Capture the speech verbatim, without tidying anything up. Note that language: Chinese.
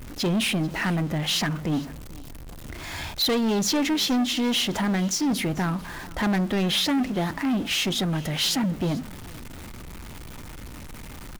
拣选他们的上帝。所以借着先知，使他们自觉到他们对上帝的爱是这么的善变。